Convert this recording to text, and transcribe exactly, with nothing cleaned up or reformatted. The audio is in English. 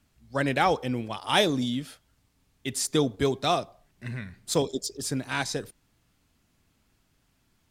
rent it out. And when I leave, it's still built up. Mm-hmm. So it's it's an asset.